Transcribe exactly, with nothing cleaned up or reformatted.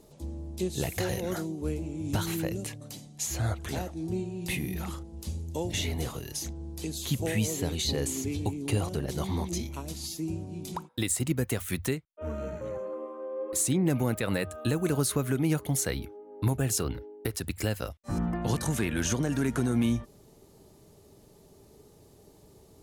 La crème, parfaite, simple, pure, généreuse, qui puise sa richesse au cœur de la Normandie. Les célibataires futés, signent Nabo Internet là où ils reçoivent le meilleur conseil. Mobile Zone, better be clever. Retrouvez le journal de l'économie